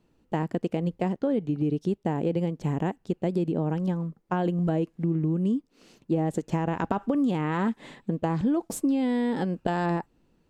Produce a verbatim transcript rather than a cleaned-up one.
kita ketika nikah tuh ada di diri kita ya, dengan cara kita jadi orang yang paling baik dulu nih ya, secara apapun ya, entah looks-nya, entah